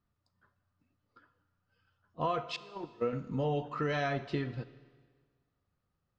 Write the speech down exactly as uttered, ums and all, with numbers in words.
Are children more creative?